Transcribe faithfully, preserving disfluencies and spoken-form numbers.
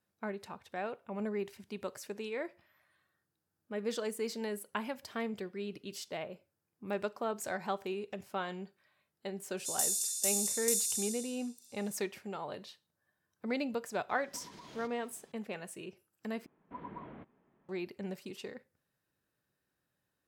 I already talked about. I want to read fifty books for the year. My visualization is I have time to read each day. My book clubs are healthy and fun and socialized. They encourage community and a search for knowledge. I'm reading books about art, romance, and fantasy, and I feel read in the future.